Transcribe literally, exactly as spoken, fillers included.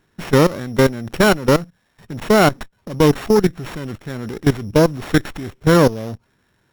and then in Canada. In fact, about forty percent of Canada is above the sixtieth parallel,